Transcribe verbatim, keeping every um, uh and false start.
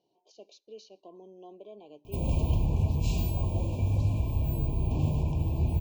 s'expressa com un nombre negatiu.